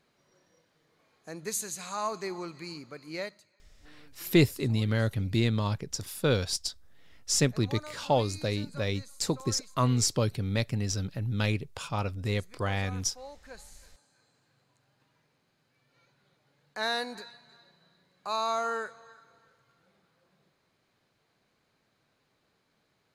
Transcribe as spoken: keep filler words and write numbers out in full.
And this is how they will be, but yet... Fifth in the American beer market to first, simply because they, they took this unspoken mechanism and made it part of their brand. And our